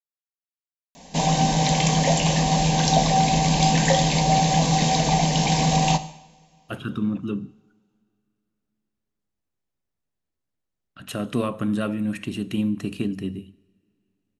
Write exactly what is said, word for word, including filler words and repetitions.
अच्छा तो मतलब, अच्छा तो आप पंजाब यूनिवर्सिटी से टीम थे, खेलते थे।